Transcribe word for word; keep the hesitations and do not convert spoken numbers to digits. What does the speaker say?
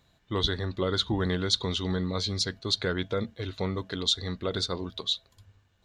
Los ejemplares juveniles consumen más insectos que habitan el fondo que los ejemplares adultos.